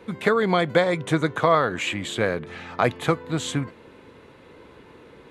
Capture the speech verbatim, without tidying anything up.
"Carry my bag to the car," she said. I took the suit